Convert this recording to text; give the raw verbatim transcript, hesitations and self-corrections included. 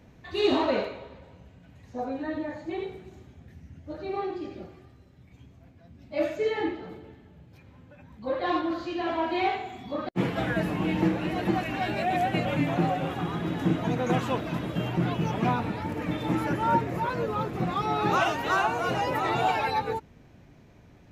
কি হবে সবিনয় jasmine প্রতিমন্ত্রিত excellent গোটা মুর্শিদাবাদে গোটা দর্শক আমরা